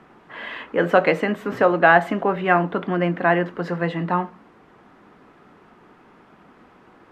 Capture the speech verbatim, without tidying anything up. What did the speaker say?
E ele só quer, sente-se no seu lugar, assim que o avião, todo mundo a entrar, eu depois eu vejo então.